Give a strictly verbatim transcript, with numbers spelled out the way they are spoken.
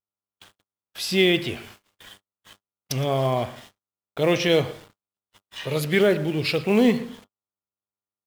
все эти. Короче, разбирать буду шатуны.